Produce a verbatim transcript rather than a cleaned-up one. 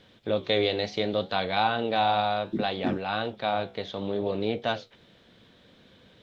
lo que viene siendo Taganga, Playa Blanca, que son muy bonitas.